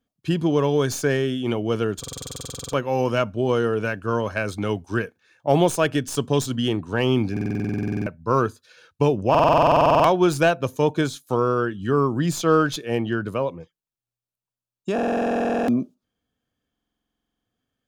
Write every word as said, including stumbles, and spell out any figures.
people would always say, you know, whether it's like, oh, that boy or that girl has no grit, almost like it's supposed to be ingrained in at birth. But why, why was that the focus for your research and your development? Yeah. Um,